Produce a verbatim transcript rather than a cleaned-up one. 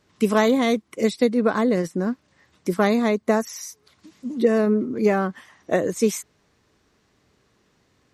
Die Freiheit steht über alles, ne? Die Freiheit, das, ähm, ja, äh, sich